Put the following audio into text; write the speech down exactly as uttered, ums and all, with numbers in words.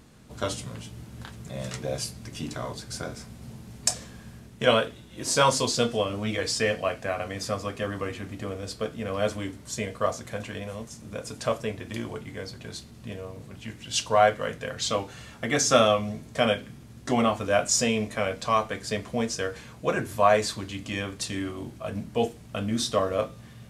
customers, and that's the key to all success. You know, it, it sounds so simple, and when you guys say it like that, I mean, it sounds like everybody should be doing this. But you know, as we've seen across the country, you know, it's, that's a tough thing to do. What you guys are just, you know, what you described right there. So, I guess, um, kind of going off of that same kind of topic, same points there. What advice would you give to a, both a new startup